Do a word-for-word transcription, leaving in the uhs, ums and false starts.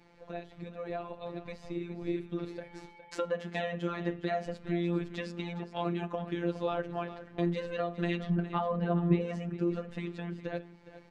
Clash Royale on the P C with BlueStacks, so that you can enjoy the P S free with just games on your computer's large monitor, and just without mentioning all the amazing tools and features that